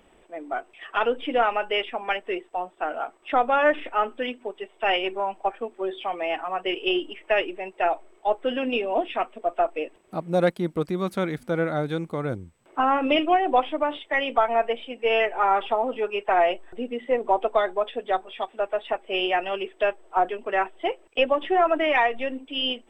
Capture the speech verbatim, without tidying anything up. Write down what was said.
Member. আরো ছিল আমাদের সম্মানিত স্পন্সররা। সবার আন্তরিক প্রচেষ্টায় এবং কঠোর পরিশ্রমে আমাদের এই ইফতার ইভেন্টটা অতুলনীয় সার্থকতা পেয়েছে। আপনারা কি প্রতি বছর ইফতারের আয়োজন করেন? মেলবোর্নে বসবাসকারী বাংলাদেশিদের সহযোগিতায় ভিভিসেফ গত কয়েক বছর যাবত সফলতার সাথে এই অ্যানুয়াল ইফতার আয়োজন করে আসছে। এবছর আমাদের আয়োজনটি